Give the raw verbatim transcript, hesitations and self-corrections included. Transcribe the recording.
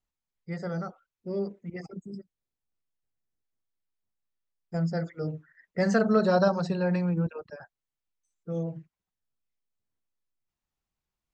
ये सब है ना। तो ये सब चीजें। टेंसर फ्लो, टेंसर फ्लो ज्यादा मशीन लर्निंग में यूज होता है। तो